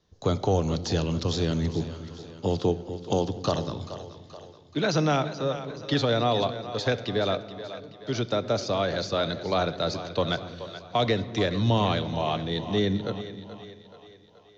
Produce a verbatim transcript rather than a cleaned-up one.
kun en koonnut, että siellä on tosiaan niin kuin oltu, oltu kartalla. Yleensä nämä kisojen alla, jos hetki vielä pysytään tässä aiheessa ennen kuin lähdetään sitten tonne agenttien maailmaan, niin, niin